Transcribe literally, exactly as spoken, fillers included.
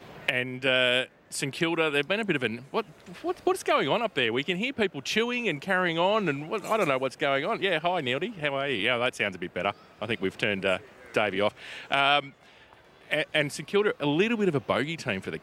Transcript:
And uh, St Kilda, they've been a bit of an... What, what, what's going on up there? We can hear people chewing and carrying on, and what, I don't know what's going on. Yeah, hi, Neildy. How are you? Yeah, that sounds a bit better. I think we've turned uh, Davey off. Um, and, and St Kilda, a little bit of a bogey team for the